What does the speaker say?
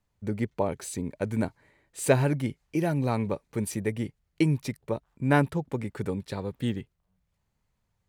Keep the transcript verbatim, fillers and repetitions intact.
ꯑꯗꯨꯒꯤ ꯄꯥꯔꯛꯁꯤꯡ ꯑꯗꯨꯅ ꯁꯍꯔꯒꯤ ꯏꯔꯥꯡ-ꯂꯥꯡꯕ ꯄꯨꯟꯁꯤꯗꯒꯤ ꯏꯪ-ꯆꯤꯛꯄ ꯅꯥꯟꯊꯣꯛꯄꯒꯤ ꯈꯨꯗꯣꯡꯆꯥꯕ ꯄꯤꯔꯤ꯫